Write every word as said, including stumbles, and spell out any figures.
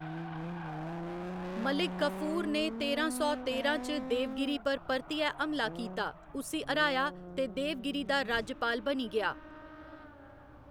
मलिक काफूर ने तेरां सौ तेरां च देवगिरी पर परतियै हमला कीता, उस्सी हराया ते देवगिरी दा राज्यपाल बनी गेआ।